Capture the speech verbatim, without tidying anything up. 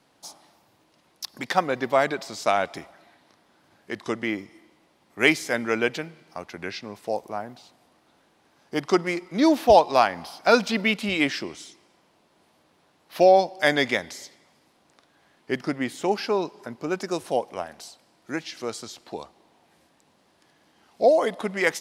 become a divided society. It could be race and religion, our traditional fault lines. It could be new fault lines, L G B T issues, for and against. It could be social and political fault lines, rich versus poor. Or it could be